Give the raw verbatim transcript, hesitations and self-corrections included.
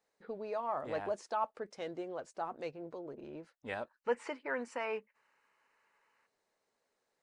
who we are. Yeah. Like, let's stop pretending. Let's stop making believe. Yep. Let's sit here and say,